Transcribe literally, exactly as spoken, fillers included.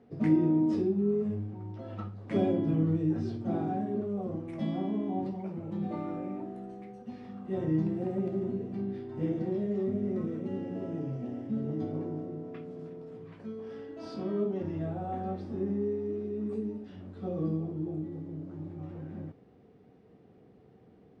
Give it to you, whether it's right or wrong. Yeah, yeah, yeah. So many obstacles.